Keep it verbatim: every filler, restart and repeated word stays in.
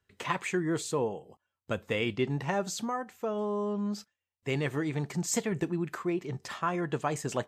capture your soul. But they didn't have smartphones. They never even considered that we would create entire devices like